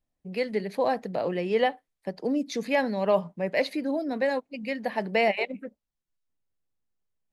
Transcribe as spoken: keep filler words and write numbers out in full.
الجلد اللي فوقها تبقى قليله، فتقومي تشوفيها من وراها ما يبقاش في دهون ما بينها وبين الجلد حاجباها يعني.